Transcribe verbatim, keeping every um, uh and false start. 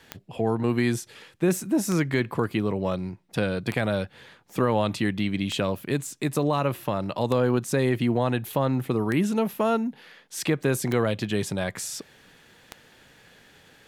horror movies, this this is a good quirky little one to to kind of throw onto your D V D shelf. It's it's a lot of fun. Although I would say if you wanted fun for the reason of fun, skip this and go right to Jason X.